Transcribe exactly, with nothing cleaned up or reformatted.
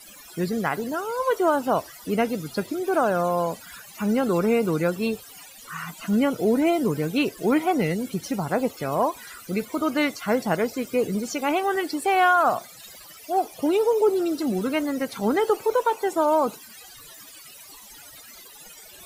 요즘 날이 너무 좋아서 일하기 무척 힘들어요. 작년 올해의 노력이 아, 작년 올해의 노력이 올해는 빛을 발하겠죠. 우리 포도들 잘 자랄 수 있게 은지씨가 행운을 주세요. 어, 공일공구님인지 모르겠는데 전에도 포도밭에서